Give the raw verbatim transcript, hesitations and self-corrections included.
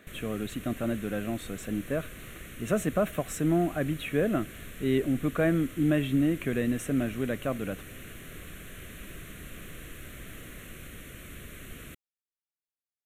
sur le site internet de l'agence sanitaire. Et ça, c'est pas forcément habituel, et on peut quand même imaginer que la N S M a joué la carte de la trompe.